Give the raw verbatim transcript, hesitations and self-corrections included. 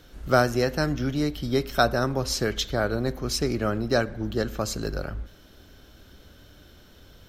وضعیتم جوریه که یک قدم با سرچ کردن کس ایرانی در گوگل فاصله دارم.